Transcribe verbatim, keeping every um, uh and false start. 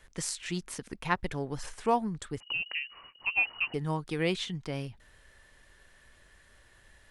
The streets of the capital were thronged with Inauguration Day.